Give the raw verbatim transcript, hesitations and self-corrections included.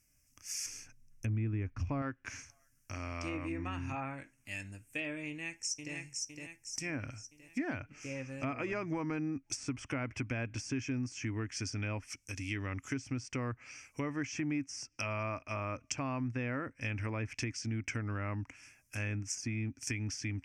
Emilia Clarke. Um, Gave you my heart, and the very next, next, next. Yeah, yeah. Uh, a young woman subscribed to bad decisions. She works as an elf at a year-round Christmas store. However, she meets uh, uh, Tom there, and her life takes a new turnaround, and see, things seem